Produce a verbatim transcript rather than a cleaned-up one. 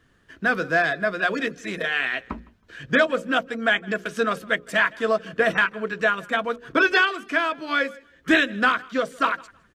Never that, never that. We didn't see that. There was nothing magnificent or spectacular that happened with the Dallas Cowboys. But the Dallas Cowboys didn't knock your socks